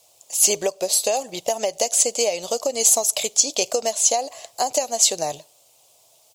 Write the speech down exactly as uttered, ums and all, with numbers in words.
Ces blockbusters lui permettent d'accéder à une reconnaissance critique et commerciale internationale.